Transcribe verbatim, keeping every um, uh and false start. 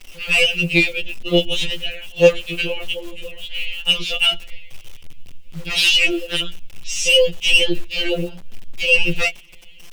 vägen över ditt lov och så vidare. Har du förklarat honom för oss? Alltså att bekänna sin tilltro till